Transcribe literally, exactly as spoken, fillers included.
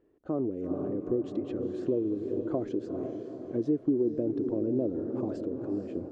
Conway and I approached each other slowly and cautiously, as if we were bent upon another hostile collision.